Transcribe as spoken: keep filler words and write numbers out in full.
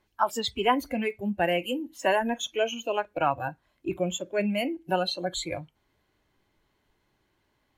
Els aspirants que no hi compareguin seran exclosos de la prova i, conseqüentment, de la selecció.